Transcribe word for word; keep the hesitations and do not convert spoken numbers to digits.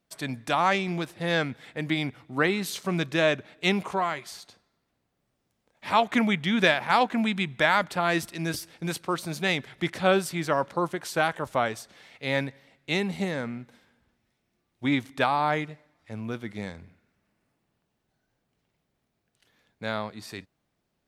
and dying with him and being raised from the dead in Christ. How can we do that? How can we be baptized in this, in this person's name? Because he's our perfect sacrifice. And in him, we've died and live again. Now, you say,